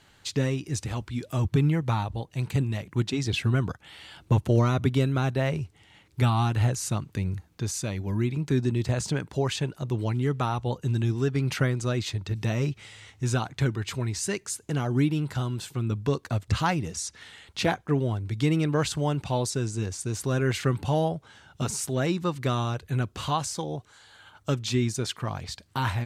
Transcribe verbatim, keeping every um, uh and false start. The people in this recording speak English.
Today is to help you open your Bible and connect with Jesus. Remember, before I begin my day, God has something to say. We're reading through the New Testament portion of the One-Year Bible in the New Living Translation. Today is October twenty-sixth, and our reading comes from the book of Titus, chapter one. Beginning in verse one, Paul says this, "This letter is from Paul, a slave of God, an apostle of Jesus Christ. I have